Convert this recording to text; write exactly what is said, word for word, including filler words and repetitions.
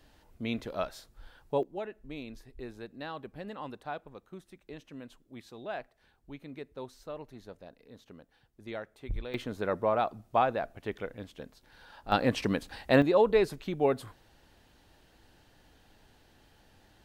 mean to us? Well, what it means is that now, depending on the type of acoustic instruments we select, we can get those subtleties of that instrument, the articulations that are brought out by that particular instance, uh, instruments. And in the old days of keyboards,